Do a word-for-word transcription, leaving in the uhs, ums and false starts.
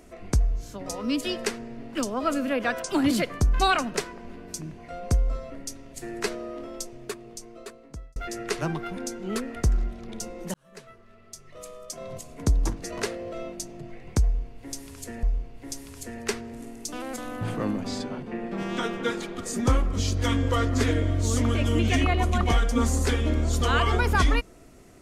സ്വാമിജി ലോകവിവരമില്ലാത്ത മനുഷ്യൻ മാറുന്നുണ്ട്.